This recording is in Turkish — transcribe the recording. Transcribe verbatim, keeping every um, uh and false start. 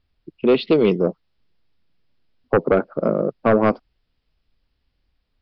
Kireçli miydi toprak? Ee, tam hat.